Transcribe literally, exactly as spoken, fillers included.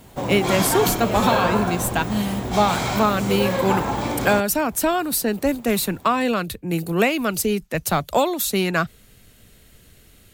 ei tee susta pahaa ihmistä, mm. vaan, vaan niin kuin, ö, sä oot saanut sen Temptation Island niin kuin leiman siitä, että sä oot ollut siinä